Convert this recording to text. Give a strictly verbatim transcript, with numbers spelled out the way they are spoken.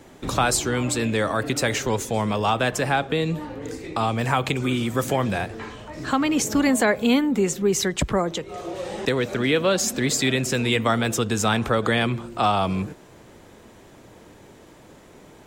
Classrooms in their architectural form allow that to happen, um, and how can we reform that? How many students are in this research project? There were three of us, three students in the environmental design program. Um,